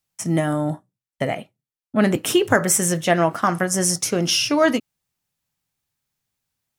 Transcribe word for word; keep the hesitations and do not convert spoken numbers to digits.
to know today. One of the key purposes of general conferences is to ensure that